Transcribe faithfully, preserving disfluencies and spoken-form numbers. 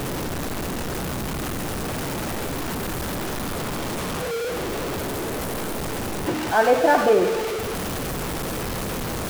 A letra B.